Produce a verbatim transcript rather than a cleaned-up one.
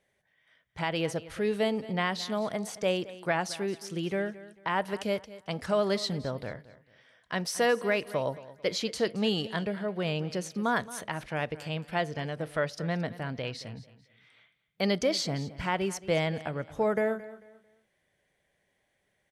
Patty is a proven national and state grassroots leader, advocate, and coalition builder. I'm so grateful that she took me under her wing just months after I became president of the First Amendment Foundation. In addition, Patty's been a reporter,